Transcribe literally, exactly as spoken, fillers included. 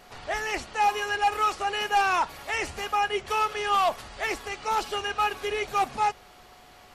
El estadio de la Rosaleda, este manicomio, este coso de Martirico.